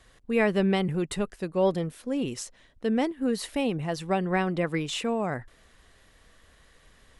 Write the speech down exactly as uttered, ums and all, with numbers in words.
We are the men who took the golden fleece, the men whose fame has run round every shore.